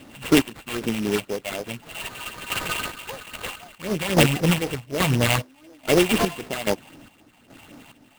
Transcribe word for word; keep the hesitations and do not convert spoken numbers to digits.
freaking year four thousand. Oh, dang, I'm going to get warm now. I think this is the final.